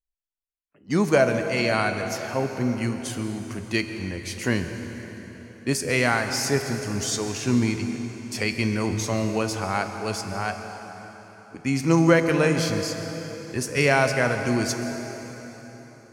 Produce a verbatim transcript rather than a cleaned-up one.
You've got an A I that's helping you to predict the next trend. This A I is sifting through social media, taking notes on what's hot, what's not. With these new regulations, this A I's got to do its